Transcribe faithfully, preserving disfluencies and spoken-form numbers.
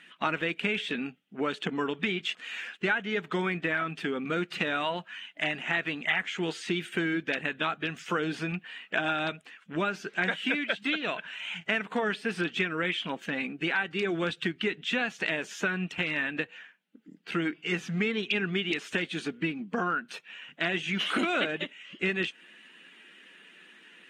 on a vacation was to Myrtle Beach. The idea of going down to a motel and having actual seafood that had not been frozen uh, was a huge deal. And, of course, this is a generational thing. The idea was to get just as suntanned through as many intermediate stages of being burnt as you could in a